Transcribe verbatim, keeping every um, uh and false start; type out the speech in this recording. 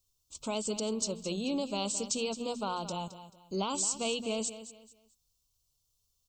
President of the University of Nevada, Las Vegas.